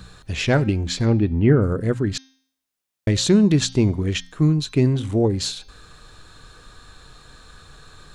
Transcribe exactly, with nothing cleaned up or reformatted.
The shouting sounded nearer every second. I soon distinguished Coonskin's voice.